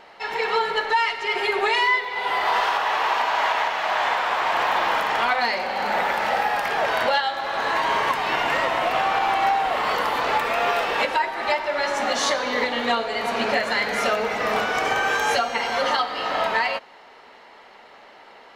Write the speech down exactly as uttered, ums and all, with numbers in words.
People in the back, did he win? All right. Well, if I forget the rest of the show, you're going to know that it's because I'm so, so happy. You'll help me, right?